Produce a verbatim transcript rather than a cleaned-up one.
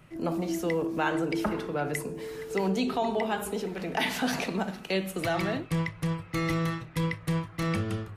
noch nicht so wahnsinnig viel drüber wissen. So, und die Kombo hat es nicht unbedingt einfach gemacht, Geld zu sammeln.